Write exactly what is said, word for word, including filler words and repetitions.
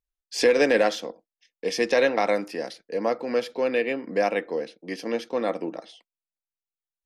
Zer den eraso? Ezetzaren garrantziaz, emakumezkoen egin beharrekoez, gizonezkoen arduraz.